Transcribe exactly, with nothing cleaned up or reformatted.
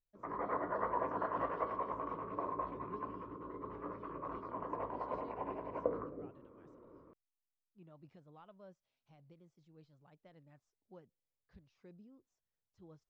You know, because a lot of us have been in situations like that, and that's what contributes to us